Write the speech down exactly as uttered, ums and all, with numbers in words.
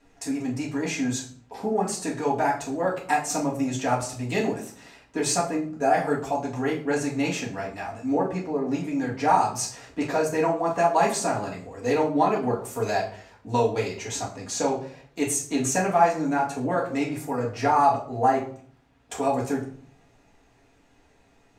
to even deeper issues, who wants to go back to work at some of these jobs to begin with? There's something that I heard called the Great Resignation right now, that more people are leaving their jobs because they don't want that lifestyle anymore. They don't want to work for that low wage or something. So it's incentivizing them not to work, maybe for a job like twelve or thirteen